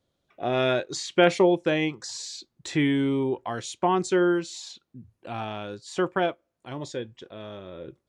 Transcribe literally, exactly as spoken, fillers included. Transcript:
Uh, special thanks to our sponsors, uh, Surf Prep. I almost said uh,